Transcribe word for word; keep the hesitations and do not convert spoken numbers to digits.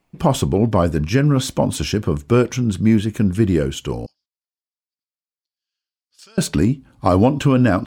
Possible by the generous sponsorship of Bertrand's Music and Video Store. Firstly, I want to announce